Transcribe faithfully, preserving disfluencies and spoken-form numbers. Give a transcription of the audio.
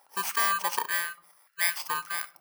who stands as it were, masked in thought.